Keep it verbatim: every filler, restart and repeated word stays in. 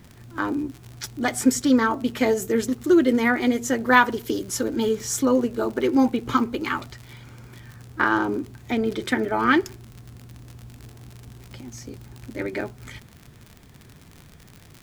um, let some steam out because there's fluid in there and it's a gravity feed, so it may slowly go, but it won't be pumping out. Um, I need to turn it on. Can't see it. There we go.